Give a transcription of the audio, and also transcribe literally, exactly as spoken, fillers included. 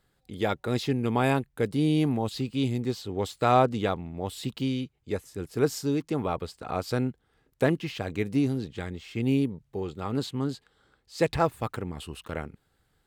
یا کٲنٛسہِ نمایاں قدیم موسیقی ہٕنٛدِس وۄستاد یا موسیقی یتھ سلسلس سۭتۍ تِم وابستہٕ آسن تمہِ چہِ شٲگِردی ہٕنٛز جانشینی بوزناونس منٛز سٮ۪ٹھاہ فخر محسوٗس کران۔